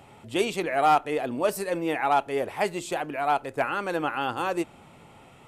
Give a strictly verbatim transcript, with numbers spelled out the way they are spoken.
الجيش العراقي، المؤسسة الأمنية العراقية، الحشد الشعبي العراقي تعامل مع هذه